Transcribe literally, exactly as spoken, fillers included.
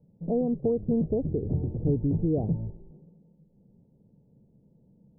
A M fourteen fifty, K B P S.